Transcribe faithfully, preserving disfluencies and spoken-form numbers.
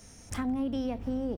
ทำไงดีอะพี่